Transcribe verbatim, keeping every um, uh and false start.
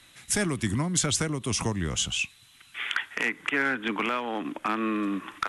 Θέλω τη γνώμη σας, θέλω το σχόλιο σας. Ε, κύριε Τζιγκουλάου, αν